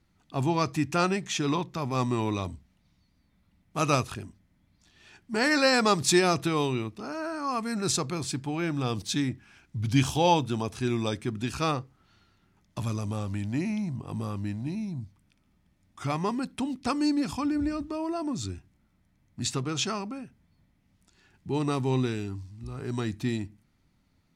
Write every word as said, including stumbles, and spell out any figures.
עבור הטיטניק שלא טבע מעולם. מה דעתכם? מאלה ממציאי התיאוריות. אה, אוהבים לספר סיפורים, להמציא בדיחות, זה מתחיל אולי כבדיחה. אבל המאמינים, המאמינים, כמה מטומטמים יכולים להיות בעולם הזה? מסתבר שהרבה. בואו נעבור ל-אם איי טי.